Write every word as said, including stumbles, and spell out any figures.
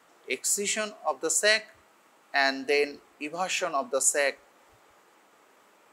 excision of the sac and then eversion of the sac